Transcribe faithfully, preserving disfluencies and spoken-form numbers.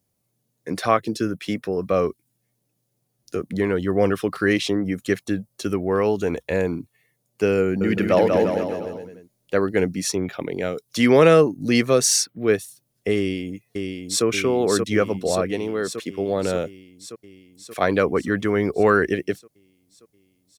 and talking to the people about the, you know, your wonderful creation you've gifted to the world, and, and the, the new, new development, development that we're going to be seeing coming out. Do you want to leave us with a a social, or do you have a blog anywhere if people want to find out what you're doing, or if, if